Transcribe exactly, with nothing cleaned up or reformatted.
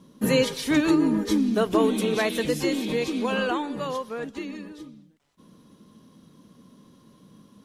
Is it true? The voting rights of the district were long overdue.